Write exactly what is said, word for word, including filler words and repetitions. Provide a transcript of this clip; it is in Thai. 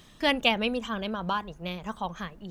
เพื่อนแกไม่มีทางได้มาบ้านอีกแน่ถ้าของหายอีก